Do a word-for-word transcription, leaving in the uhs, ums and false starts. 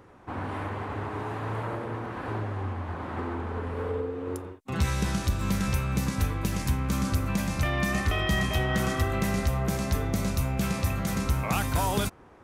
I call it